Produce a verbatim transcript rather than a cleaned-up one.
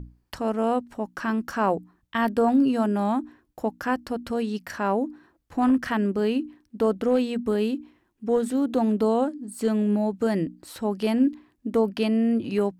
थरफखाङखाव आदं यन खखाथथयिखाव फनखानबै दद्रयिबै बजुदंद जोंमबोन सगेन दगेनयफ।